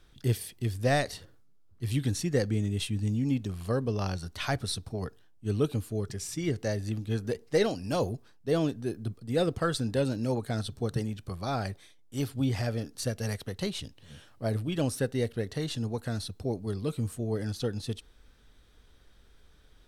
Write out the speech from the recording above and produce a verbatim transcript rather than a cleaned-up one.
if if that if you can see that being an issue, then you need to verbalize the type of support you're looking for to see if that is even, because they, they don't know. They only the, the the other person doesn't know what kind of support they need to provide if we haven't set that expectation, mm-hmm. right? If we don't set the expectation of what kind of support we're looking for in a certain situation.